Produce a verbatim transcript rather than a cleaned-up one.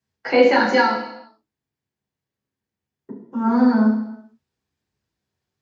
可以想象。嗯。